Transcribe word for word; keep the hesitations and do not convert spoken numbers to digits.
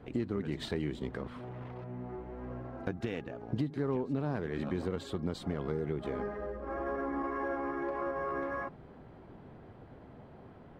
и других союзников. Гитлеру нравились безрассудно смелые люди.